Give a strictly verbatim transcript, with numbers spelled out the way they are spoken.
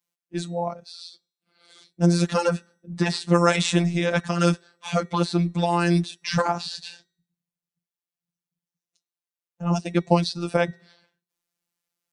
is wise. And there's a kind of desperation here, a kind of hopeless and blind trust. And I think it points to the fact